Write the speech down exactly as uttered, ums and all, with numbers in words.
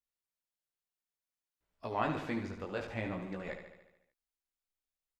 Align the fingers of the left hand on the iliac.